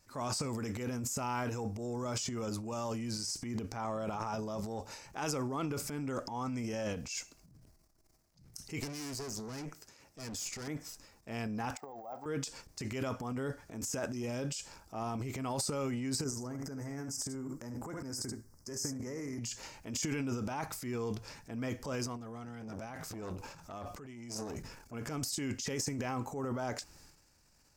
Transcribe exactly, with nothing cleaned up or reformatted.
crossover to get inside. He'll bull rush you as well, uses speed to power at a high level. As a run defender on the edge, he can use his length and strength and natural leverage to get up under and set the edge. Um, he can also use his length and hands to and quickness to disengage and shoot into the backfield and make plays on the runner in the backfield uh, pretty easily. When it comes to chasing down quarterbacks,